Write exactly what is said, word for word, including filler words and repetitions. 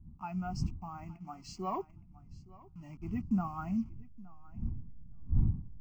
I must find my slope, negative nine,